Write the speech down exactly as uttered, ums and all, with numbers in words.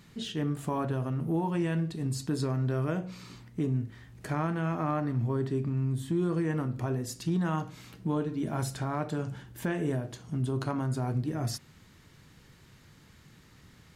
Im Vorderen Orient, insbesondere in Kanaan, im heutigen Syrien und Palästina, wurde die Astarte verehrt. Und so kann man sagen, die Astarte